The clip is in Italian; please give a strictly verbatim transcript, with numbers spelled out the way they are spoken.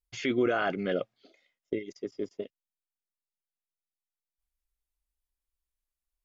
figurarmelo. Sì, sì, sì, sì.